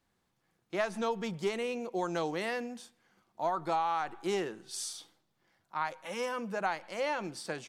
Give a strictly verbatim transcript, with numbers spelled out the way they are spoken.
He has no beginning or no end. Our God is. I am that I am, says